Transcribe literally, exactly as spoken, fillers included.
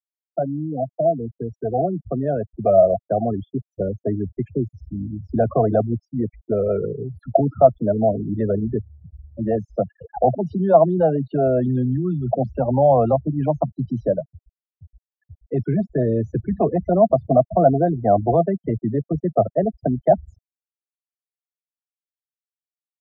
Famille, enfant, donc c'est c'est vraiment une première et puis, bah, alors clairement les chiffres ça ça illustre quelque chose. Si si l'accord il aboutit et puis que ce contrat finalement il est validé. Yes. On continue Armin avec euh, une news concernant euh, l'intelligence artificielle. Et tout juste c'est c'est plutôt étonnant parce qu'on apprend la nouvelle via un brevet qui a été déposé par Electronic Arts.